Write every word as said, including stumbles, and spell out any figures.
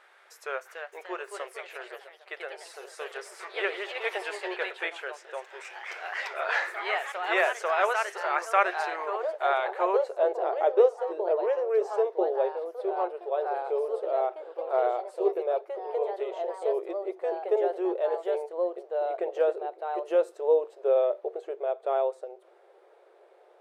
To, to include some pictures of kittens, so, so just yeah, you, you, you can just look at the pictures. Don't listen. Uh, yeah, so I yeah, was, so I was I started to uh, code, and uh, I built a really really simple like two hundred lines of code, uh, uh, Flippy-map implementation. So it it can, can do anything. You can just you can just load the OpenStreetMap tiles and